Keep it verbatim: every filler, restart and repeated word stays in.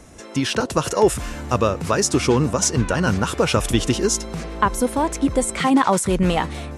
Die Stadt wacht auf, aber weißt du schon, was in deiner Nachbarschaft wichtig ist? Ab sofort gibt es keine Ausreden mehr.